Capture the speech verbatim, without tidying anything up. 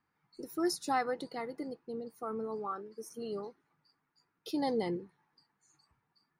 The first driver to carry the nickname in Formula One was Leo Kinnunen.